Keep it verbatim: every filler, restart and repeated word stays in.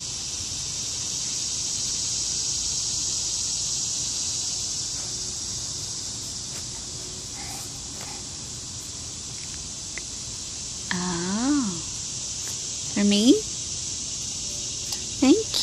Oh, for me? Thank you.